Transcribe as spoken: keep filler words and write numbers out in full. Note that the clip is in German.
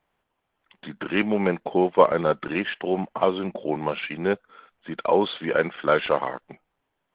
Die Drehmomentkurve einer Drehstrom-Asynchronmaschine sieht aus wie ein Fleischerhaken.